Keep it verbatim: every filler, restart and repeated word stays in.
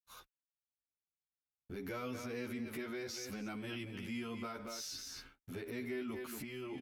וגר זאב עם כבש, ונמר עם גדי ירבץ, ועגל וכפיר